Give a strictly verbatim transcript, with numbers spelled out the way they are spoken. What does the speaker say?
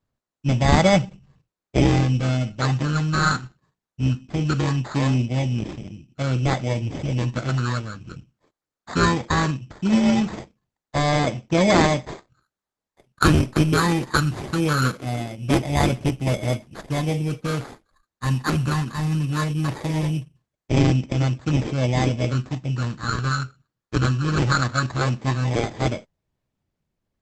Nevada, and uh, by doing that, you pulled it into one machine, or not one machine, into Unreal Engine. So, um, please, uh, go out. I, I know, I'm sure, uh, that a lot of people have struggled with this. Um, I don't own one machine, and, and I'm pretty sure a lot of other people don't either. But I really had a hard time figuring out how to